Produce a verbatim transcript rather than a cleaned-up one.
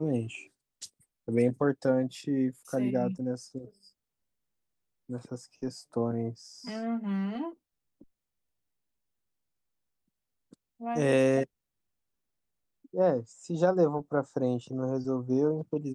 Exatamente. É bem importante ficar Sim. ligado nessas, nessas questões. Uhum. Vai. É, é, se já levou pra frente e não resolveu, infelizmente.